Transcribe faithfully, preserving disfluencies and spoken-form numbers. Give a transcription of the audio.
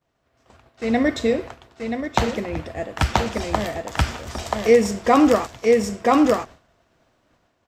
Day number two. Day number two. We're gonna need to edit. We're gonna need to edit this. Is Gumdrop. Is Gumdrop.